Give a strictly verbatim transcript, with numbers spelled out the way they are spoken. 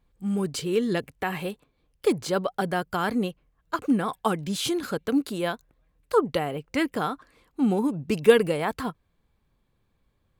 مجھے لگتا ہے کہ جب اداکار نے اپنا آڈیشن ختم کیا تو ڈائریکٹر کا منہ بگڑ گیا تھا۔